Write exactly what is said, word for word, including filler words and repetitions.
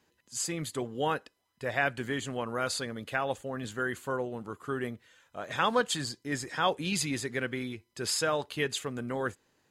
seems to want to have Division I wrestling. I mean, California is very fertile in recruiting. Uh, how much is, is how easy is it going to be to sell kids from the North